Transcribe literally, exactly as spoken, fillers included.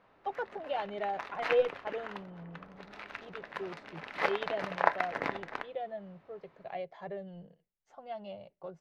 똑같은 게 아니라 아예 다른 일이 들어올 수도 있지. A라는 애가 이 B라는 프로젝트가 아예 다른 성향의 것을